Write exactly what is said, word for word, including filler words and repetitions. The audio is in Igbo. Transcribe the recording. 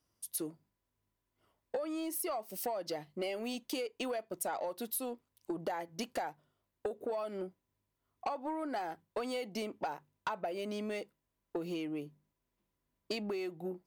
to. Onye isi ọfụfụ ọja na-enwe ike iwepụta ọtụtụ ụda dịka okwu ọnụ. Ọ bụrụ na onye dị mkpa abanye n'ime ohere ịgba egwu.